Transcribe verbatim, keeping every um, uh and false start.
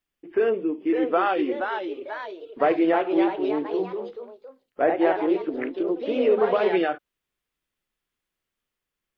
pensando que ele vai, vai, vai ganhar com isso muito, vai ganhar com isso muito, no fim ele não vai ganhar.